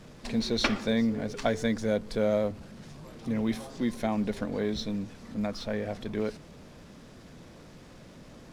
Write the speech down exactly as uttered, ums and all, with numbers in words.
Consistent thing. I, th- I think that uh, you know we've we've found different ways, and, and that's how you have to do it.